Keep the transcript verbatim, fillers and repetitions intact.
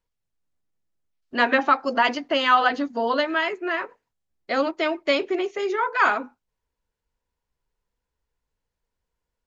Na minha faculdade tem aula de vôlei, mas, né, eu não tenho tempo e nem sei jogar.